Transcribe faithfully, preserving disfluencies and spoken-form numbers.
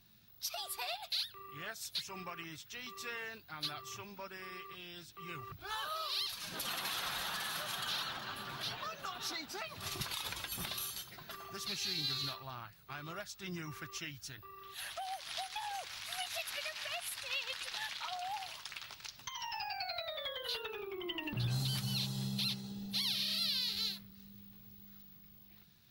Cheating? Yes, somebody is cheating, and that somebody is you. I'm not cheating. This machine does not lie. I'm arresting you for cheating. Oh, oh no! Richard's been arrested!